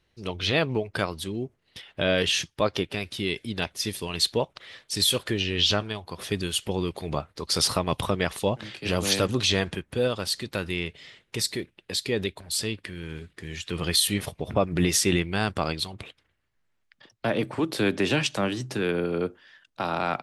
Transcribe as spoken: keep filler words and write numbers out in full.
Donc j'ai un bon cardio. Euh, je suis pas quelqu'un qui est inactif dans les sports. C'est sûr que j'ai jamais encore fait de sport de combat. Donc ça sera ma première fois. Ok, J'avoue, je ouais. t'avoue que j'ai un peu peur. Est-ce que t'as des, qu'est-ce que, est-ce qu'il y a des conseils que que je devrais suivre pour pas me blesser les mains, par exemple? Bah écoute, euh, déjà je t'invite euh, à,